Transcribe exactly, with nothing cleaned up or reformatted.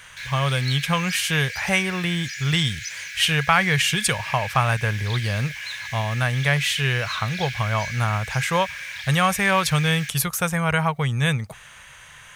朋友的昵称是 Haley Lee， 是八月十九号发来的留言哦，那应该是韩国朋友。那他说안녕하세요，저는 기숙사 생활을 하고 있는